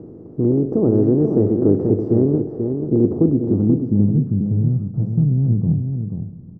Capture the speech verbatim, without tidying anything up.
Militant à la Jeunesse agricole chrétienne, il est producteur laitier agriculteur à Saint-Méen-le-Grand.